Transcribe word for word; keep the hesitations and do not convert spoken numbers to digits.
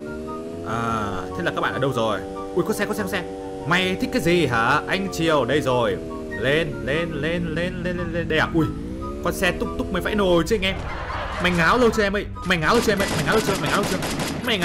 À, thế là các bạn ở đâu rồi? Ui, có xe, có xe, có xe. Mày thích cái gì hả? Anh Triều đây rồi. Lên, lên, lên, lên, lên, lên, lên. Đây à? Ui, con xe túc túc mới vãi nồi chứ anh em. Mày ngáo lâu chưa em ơi? Mày ngáo lâu chưa em ơi? Mày ngáo lâu chưa? Mày ngáo lâu chưa? Mày